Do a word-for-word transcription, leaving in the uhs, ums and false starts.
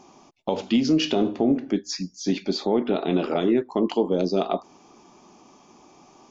Auf diesen Standpunkt bezieht sich bis heute eine Reihe kontroverser Abhandlungen.